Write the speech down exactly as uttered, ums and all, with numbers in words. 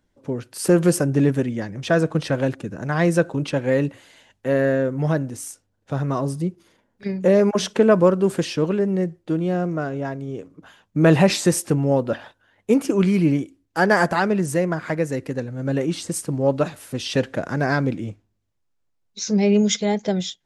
سبورت سيرفيس اند ديليفري، يعني مش عايز اكون شغال كده، انا عايز اكون شغال آه، مهندس. فاهمه قصدي؟ مم. آه، مشكله برضو في الشغل ان الدنيا ما يعني ملهاش سيستم واضح. انتي قولي لي ليه انا اتعامل ازاي مع حاجه زي كده لما ما الاقيش سيستم واضح في الشركه، انا اعمل ايه؟ بس ما هي دي مشكلة، انت مش